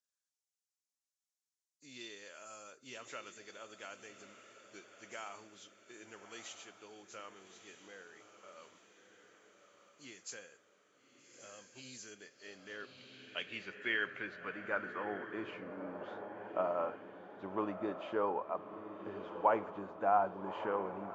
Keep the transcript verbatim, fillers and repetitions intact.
Yeah, uh, yeah. I'm trying to think of the other guy. I think the, the the guy who was in the relationship the whole time and was getting married. Um, yeah, Ted. Um, he's in in there, like he's a therapist, but he got his own issues. Uh, it's a really good show. I, his wife just died in the show, and he